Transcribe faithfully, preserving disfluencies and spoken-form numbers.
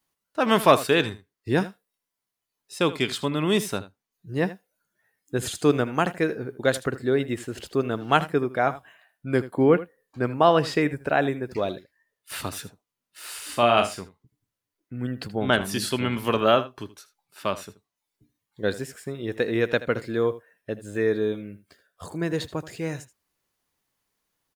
Tá mesmo a falar sério? Yeah? Isso é o quê? Respondeu no Insta? Yeah? Acertou na marca... O gajo partilhou e disse: acertou na marca do carro, na cor, na mala cheia de tralha e na toalha. Fácil. Fácil. Muito bom. Mano, se isso for mesmo verdade, puto, fácil. O gajo disse que sim. E até, e até partilhou a dizer: um, recomendo este podcast.